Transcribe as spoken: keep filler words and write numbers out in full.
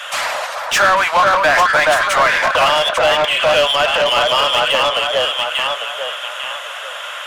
Charlie, welcome back. Thanks for joining us. Don, thank you so much, and my mom again.